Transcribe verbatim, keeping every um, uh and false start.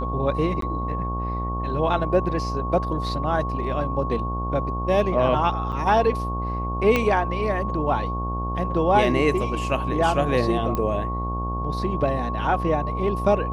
هو ايه اللي هو انا بدرس بدخل في صناعه الاي اي موديل، فبالتالي انا اه ع- عارف ايه يعني ايه عنده وعي. عنده وعي يعني ايه؟ طب اشرح دي لي اشرح يعني لي يعني ايه مصيبه عنده وعي. مصيبه يعني عارف يعني ايه الفرق